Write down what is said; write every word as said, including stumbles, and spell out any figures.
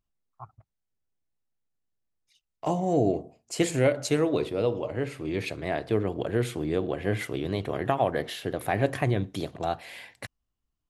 哦，其实其实我觉得我是属于什么呀？就是我是属于我是属于那种绕着吃的，凡是看见饼了。